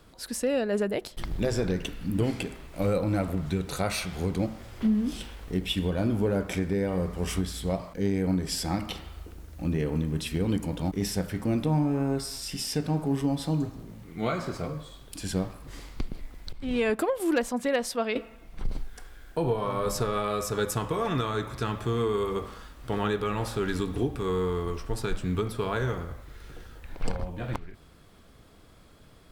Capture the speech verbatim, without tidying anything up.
Ce que c'est, la Zadec ? La Zadec. Donc, euh, on est un groupe de thrash breton. Mm-hmm. Et puis voilà, nous voilà à Cléder pour jouer ce soir. Et on est cinq. On est, on est motivés, on est contents. Et ça fait combien de temps euh, six sept ans qu'on joue ensemble ? Ouais, c'est ça. C'est ça. Et euh, comment vous la sentez, la soirée ? Oh bah, ça, ça va être sympa. On a écouté un peu euh, pendant les balances les autres groupes. Euh, je pense que ça va être une bonne soirée. Euh, on va bien rigoler.